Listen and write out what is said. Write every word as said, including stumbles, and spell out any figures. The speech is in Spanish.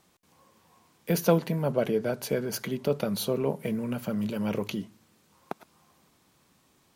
Esta última variedad se ha descrito tan solo en una familia marroquí.